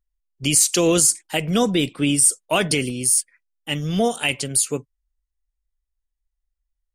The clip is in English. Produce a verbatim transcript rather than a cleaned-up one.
These stores had no bakeries or delis, and more items were